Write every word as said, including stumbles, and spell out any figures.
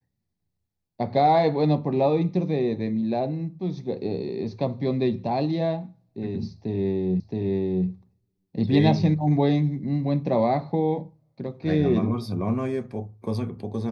Acá, eh, bueno, por el lado Inter de, de Milán, pues eh, es campeón de Italia, Ujú. este, este, eh, viene Sí, haciendo un buen, un buen trabajo. Creo le ganó al que Barcelona, oye, po- cosa que pocos